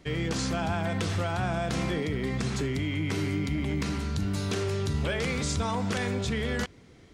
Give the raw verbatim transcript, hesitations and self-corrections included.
Lay aside the pride and dignity. Play, stomp and cheer.